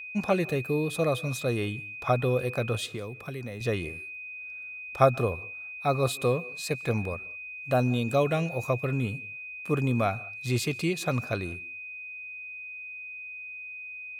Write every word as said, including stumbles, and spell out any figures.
फालिथायखौ सरासनस्रायै भाद एकादशियाव फालिनाय जायो। भाद्र, आगस्ट'-सेप्तेम्बर दाननि गावदां अखाफोरनि पुर्णिमा जिसेथि सानखालि।